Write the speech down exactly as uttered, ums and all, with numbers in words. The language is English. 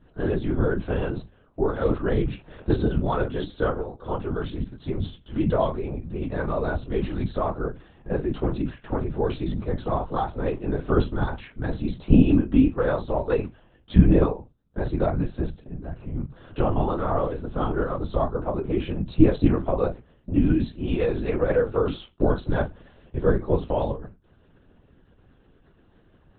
And as you heard, fans were outraged. This is one of just several controversies that seems to be dogging the M L S, Major League Soccer, as the twenty twenty-four season kicks off last night. In the first match, Messi's team beat Real Salt Lake two nil. Messi got an assist in that game. John Molinaro is the founder of the soccer publication T F C Republic News. He is a writer for Sportsnet, a very close follower